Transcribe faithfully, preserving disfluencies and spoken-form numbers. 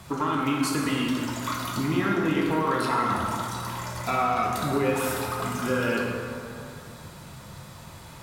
The run needs to be nearly horizontal uh, with the